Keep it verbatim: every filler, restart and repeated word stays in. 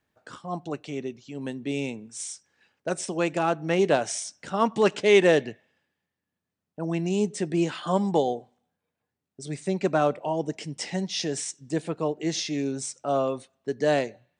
complicated human beings. That's the way God made us, complicated. And we need to be humble as we think about all the contentious, difficult issues of the day.